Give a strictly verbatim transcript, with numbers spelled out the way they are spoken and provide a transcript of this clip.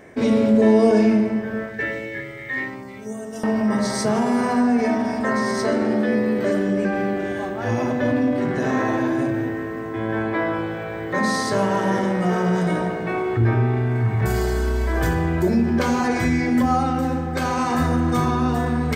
Pindoy, walang masayang na sandali habang kita'y kasama. Kung tayo'y magkakaroon